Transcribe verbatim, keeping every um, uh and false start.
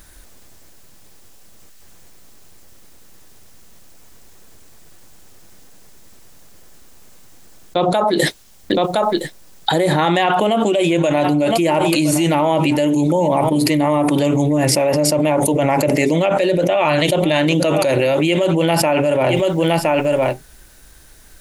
कब का प्ल- कब का प्ल- अरे हाँ, मैं आपको ना पूरा ये बना दूंगा कि आप इस दिन आओ, आप इधर घूमो, आप उस दिन आओ, आप उधर घूमो, ऐसा वैसा सब मैं आपको बना कर दे दूंगा। आप पहले बताओ आने का प्लानिंग कब कर रहे हो? अब ये मत बोलना साल भर बाद, ये मत बोलना साल भर बाद।